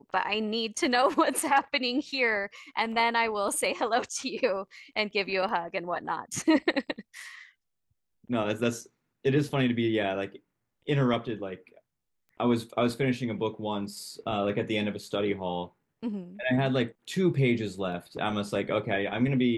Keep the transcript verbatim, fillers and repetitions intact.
but I need to know what's happening here. And then I will say hello to you and give you a hug and whatnot. No, that's, that's, it is funny to be, yeah, like interrupted. Like I was, I was finishing a book once, uh, like at the end of a study hall, mm-hmm. and I had like two pages left. I'm just like, okay, I'm going to be